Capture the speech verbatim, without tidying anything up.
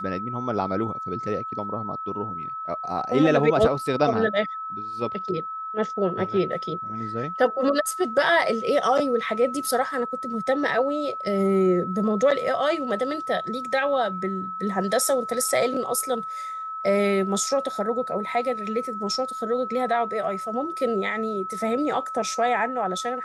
بني ادمين هم اللي عملوها، فبالتالي اكيد عمرها ما هتضرهم يعني، الا لو هم اساءوا استخدامها. بالظبط. اكيد مفهوم. اكيد اكيد. ازاي؟ طب بمناسبة بقى الاي اي والحاجات دي، بصراحة انا كنت مهتمة قوي بموضوع الاي اي، وما دام انت ليك دعوة بالهندسة، وانت لسه قايل ان اصلا مشروع تخرجك او الحاجة ريليتد مشروع تخرجك ليها دعوة باي اي، فممكن يعني تفهمني اكتر شوية عنه علشان